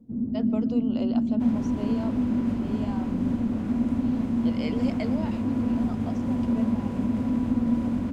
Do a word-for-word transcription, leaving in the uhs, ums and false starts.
بالذات برضه ال الأفلام المصرية اللي هي ال اللي هي اللي هو إحنا كلنا أصلًا كبرنا عليها.